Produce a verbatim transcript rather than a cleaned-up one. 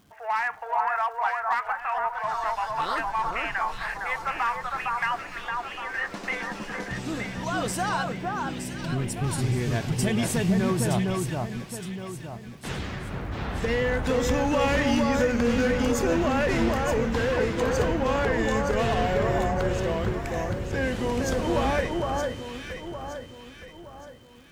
Why blow it up like Krakatoa blows up a fucking volcano? It's about to be melting in this bitch. Blows up? You weren't supposed to hear that. Pretend he said nose up. There goes Hawaii, and there goes Hawaii, and there goes Hawaii, there goes Hawaii.